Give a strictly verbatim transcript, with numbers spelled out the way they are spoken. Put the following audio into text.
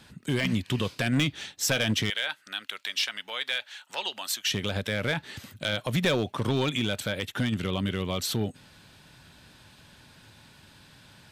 Ő ennyit tudott tenni, szerencsére nem történt semmi baj, de valóban szükség lehet erre. A videókról, illetve egy könyvről, amiről van szó,